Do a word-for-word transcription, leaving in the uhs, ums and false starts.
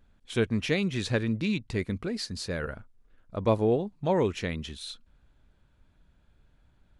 Certain changes had indeed taken place in Sarah, above all, moral changes.